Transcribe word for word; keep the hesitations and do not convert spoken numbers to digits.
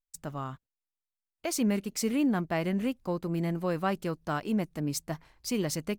haastavaa. Esimerkiksi rinnanpäiden rikkoutuminen voi vaikeuttaa imettämistä, sillä se tekee